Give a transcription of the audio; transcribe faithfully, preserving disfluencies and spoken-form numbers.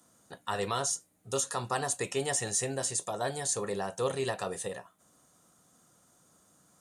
Además, dos campanas pequeñas en sendas espadañas sobre la torre y la cabecera.